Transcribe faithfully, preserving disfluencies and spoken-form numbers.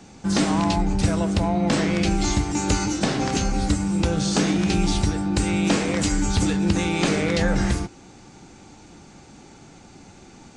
Long telephone rings, splitting the sea, splitting the air, splitting the air.